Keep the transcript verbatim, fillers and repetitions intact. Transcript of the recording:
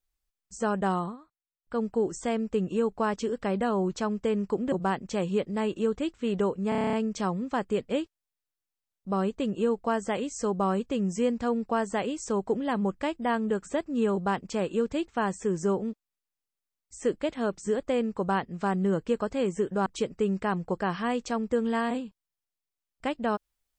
Do đó, công cụ xem tình yêu qua chữ cái đầu trong tên cũng được bạn trẻ hiện nay yêu thích vì độ nhanh chóng và tiện ích. Bói tình yêu qua dãy số. Bói tình duyên thông qua dãy số cũng là một cách đang được rất nhiều bạn trẻ yêu thích và sử dụng. Sự kết hợp giữa tên của bạn và nửa kia có thể dự đoán chuyện tình cảm của cả hai trong tương lai. Cách đo